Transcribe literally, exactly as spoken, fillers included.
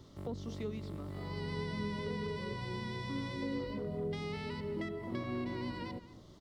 el socialisme.